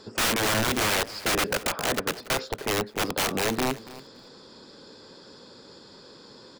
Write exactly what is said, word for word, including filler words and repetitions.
Online meteorites stated that the height of its first appearance was about ninety